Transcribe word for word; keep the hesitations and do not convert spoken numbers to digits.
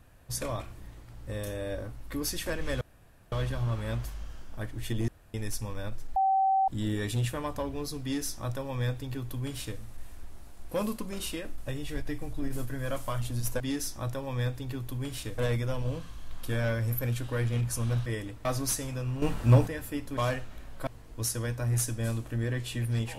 sei lá, é, o que vocês tiverem melhor de armamento, utilizem nesse momento. E a gente vai matar alguns zumbis até o momento em que o tubo encher. Quando o tubo encher, a gente vai ter concluído a primeira parte dos zumbis até o momento em que o tubo encher. A Egg da Moon, que é referente ao Cryogenics Number P L. Caso você ainda não, não tenha feito o par, você vai estar recebendo o primeiro achievement